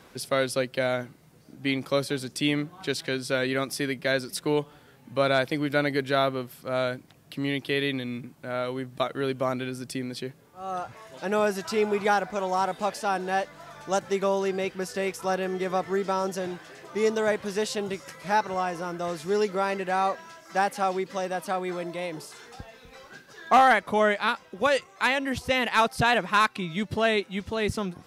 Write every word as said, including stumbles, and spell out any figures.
as far as like uh, being closer as a team, just because uh, you don't see the guys at school. But I think we've done a good job of uh, communicating, and uh, we've really bonded as a team this year. Uh, I know as a team we got to put a lot of pucks on net, let the goalie make mistakes, let him give up rebounds, and be in the right position to capitalize on those. Really grind it out. That's how we play. That's how we win games. All right, Corey. I, what I understand, outside of hockey, you play you play some